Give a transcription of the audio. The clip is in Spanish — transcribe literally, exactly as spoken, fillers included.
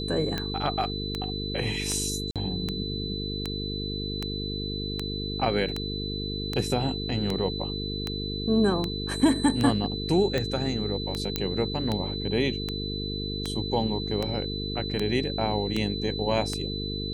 Está ya. Ah, ah, este... A ver, estás en Europa. No. No, no, tú estás en Europa, o sea que Europa no vas a querer ir. Supongo que vas a, a querer ir a Oriente o Asia.